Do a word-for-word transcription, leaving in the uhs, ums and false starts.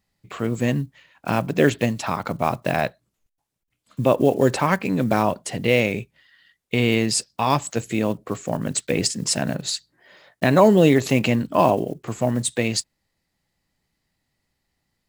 proven, uh, but there's been talk about that. But what we're talking about today is off the field performance-based incentives. Now, normally you're thinking, oh, well, performance-based